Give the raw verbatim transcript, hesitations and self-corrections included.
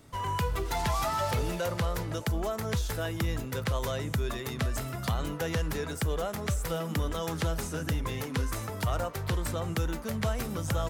Тыңдарманды кубанычка енді қалай бөлейміз, кандай әндер соранылса мынау жақсы демейміз. Қарап тұрсам бір күн баймыз.